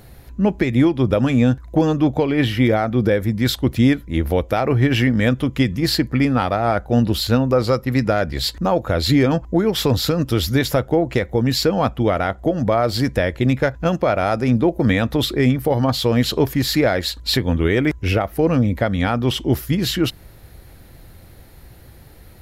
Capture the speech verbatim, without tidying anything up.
No período da manhã, quando o colegiado deve discutir e votar o regimento que disciplinará a condução das atividades. Na ocasião, Wilson Santos destacou que a comissão atuará com base técnica amparada em documentos e informações oficiais. Segundo ele, já foram encaminhados ofícios